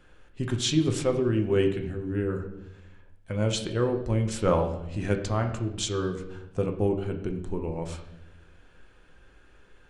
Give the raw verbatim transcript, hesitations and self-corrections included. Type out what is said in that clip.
He could see the feathery wake in her rear, and as the aeroplane fell, he had time to observe that a boat had been put off.